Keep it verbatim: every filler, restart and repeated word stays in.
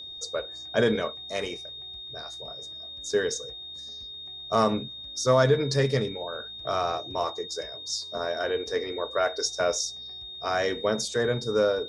but I didn't know anything math-wise, man. Seriously. Um, so I didn't take any more uh, mock exams. I, I didn't take any more practice tests. I went straight into the